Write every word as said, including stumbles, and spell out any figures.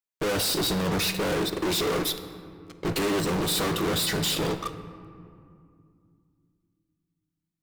West is Another Skies Resort, located on the southwestern slope.